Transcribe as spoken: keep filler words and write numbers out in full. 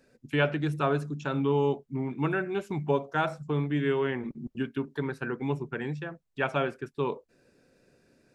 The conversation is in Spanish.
Fíjate que estaba escuchando, un, bueno, no es un podcast, fue un video en YouTube que me salió como sugerencia. Ya sabes que esto